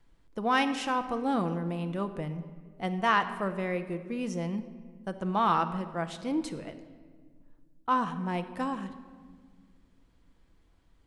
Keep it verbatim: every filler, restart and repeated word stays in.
The wine shop alone remained open, and that for a very good reason, that the mob had rushed into it. Ah, my God!